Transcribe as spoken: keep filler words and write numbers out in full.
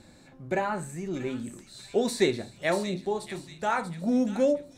brasileiros. Ou seja, é um imposto da Google